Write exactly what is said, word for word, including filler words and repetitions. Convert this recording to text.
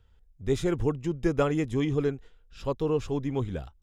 দেশের ভোটযুদ্ধে দাঁড়িয়ে জয়ী হলেন সতেরো সৌদি মহিলা